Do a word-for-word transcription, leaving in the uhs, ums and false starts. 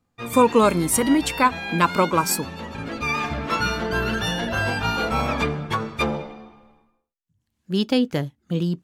Folklorní sedmička na Proglasu. Vítejte, milí